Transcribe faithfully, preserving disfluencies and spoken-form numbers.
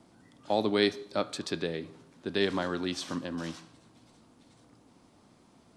all the way up to today, the day of my release from Emory.